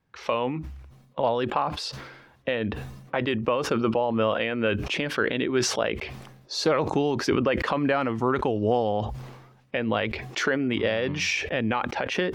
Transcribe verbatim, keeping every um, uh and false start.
foam lollipops, and I did both of the ball mill and the chamfer, and it was like so cool because it would like come down a vertical wall and like trim the edge and not touch it.